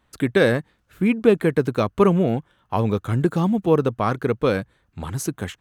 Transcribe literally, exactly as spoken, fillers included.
கிட்ட ஃபீட்பேக் கேட்டதுக்கு அப்புறமும் அவங்க கண்டுக்காம போறத பார்க்கறப்ப மனசு கஷ்டமா இருக்கு.